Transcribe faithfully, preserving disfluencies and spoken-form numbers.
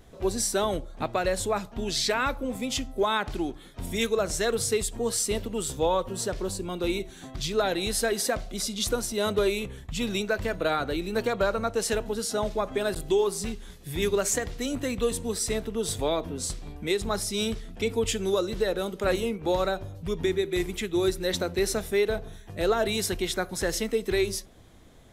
posição aparece o Arthur já com vinte e quatro vírgula zero seis por cento dos votos, se aproximando aí de Larissa e se, e se distanciando aí de Linda Quebrada. E Linda Quebrada na terceira posição com apenas doze vírgula setenta e dois por cento dos votos. Mesmo assim, quem continua liderando para ir embora do B B B vinte e dois nesta terça-feira é Larissa, que está com sessenta e três